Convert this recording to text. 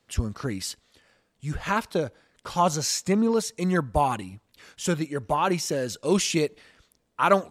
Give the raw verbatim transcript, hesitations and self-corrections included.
to increase. You have to cause a stimulus in your body so that your body says, oh shit, I don't